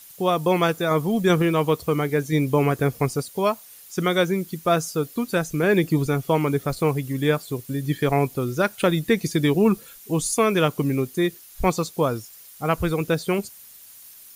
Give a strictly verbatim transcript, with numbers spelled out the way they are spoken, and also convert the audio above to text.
Quoi, bon matin à vous, bienvenue dans votre magazine Bon Matin Francescois. Ce magazine qui passe toute la semaine et qui vous informe de façon régulière sur les différentes actualités qui se déroulent au sein de la communauté francescoise. À la présentation,